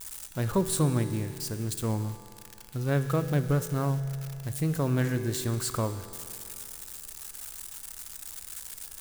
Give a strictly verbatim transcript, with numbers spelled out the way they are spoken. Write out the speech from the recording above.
"I hope so, my dear," said Mister Omer. "As I have got my breath now, I think I'll measure this young scholar."